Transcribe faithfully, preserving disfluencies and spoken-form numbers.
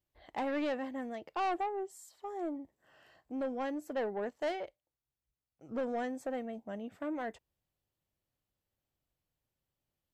every event I'm like, oh, that was fun. And the ones that are worth it, the ones that I make money from are